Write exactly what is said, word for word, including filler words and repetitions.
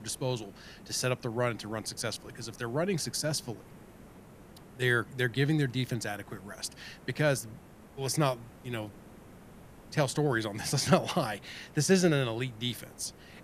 disposal to set up the run and to run successfully. Because if they're running successfully, they're they're giving their defense adequate rest. Because well, let's not, you know, tell stories on this. Let's not lie. This isn't an elite defense.